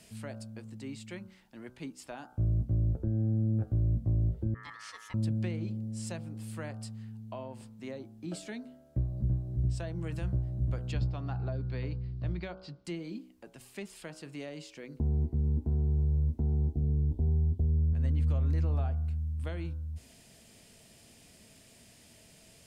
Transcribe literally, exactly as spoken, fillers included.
fret of the D string and repeats that. To B, seventh fret of the E string. Same rhythm, but just on that low B. Then we go up to D at the fifth fret of the A string. And then you've got a little like very